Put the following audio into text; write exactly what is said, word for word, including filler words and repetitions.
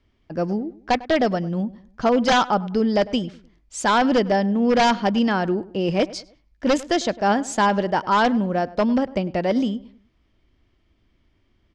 ಜಾಗವು ಕಟ್ಟಡವನ್ನು ಖೌಜಾ ಅಬ್ದುಲ್ ಲತೀಫ್ ಸಾವಿರದ ನೂರ ಹದಿನಾರು ಎಹೆಚ್ ಕ್ರಿಸ್ತಶಕ ಸಾವಿರದ ಆರುನೂರ ತೊಂಬತ್ತೆಂಟರಲ್ಲಿ